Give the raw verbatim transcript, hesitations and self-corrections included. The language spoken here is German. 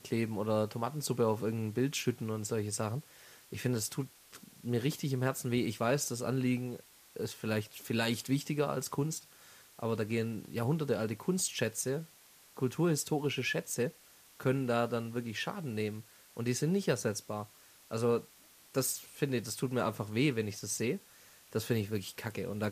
kleben oder Tomatensuppe auf irgendein Bild schütten und solche Sachen. Ich finde, es tut mir richtig im Herzen weh. Ich weiß, das Anliegen ist vielleicht, vielleicht wichtiger als Kunst, aber da gehen Jahrhunderte alte Kunstschätze, kulturhistorische Schätze, können da dann wirklich Schaden nehmen und die sind nicht ersetzbar. Also das finde ich, das tut mir einfach weh, wenn ich das sehe. Das finde ich wirklich kacke und da